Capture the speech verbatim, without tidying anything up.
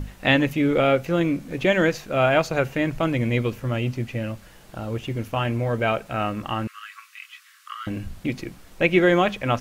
And if you are uh, feeling generous, uh, I also have fan funding enabled for my YouTube channel, uh, which you can find more about um, on my homepage on YouTube. Thank you very much, and I'll